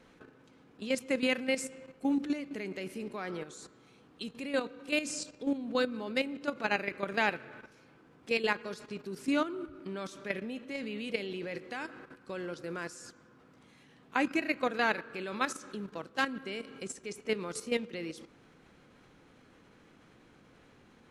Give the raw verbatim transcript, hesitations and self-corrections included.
Y este viernes cumple treinta y cinco años. Y creo que es un buen momento para recordar que la Constitución nos permite vivir en libertad con los demás. Hay que recordar que lo más importante es que estemos siempre dispuestos